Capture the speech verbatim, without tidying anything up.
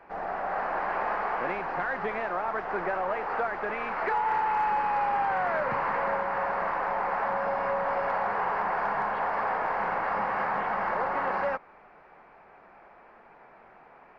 Dineen charging in. Robertson got a late start. Dineen scores!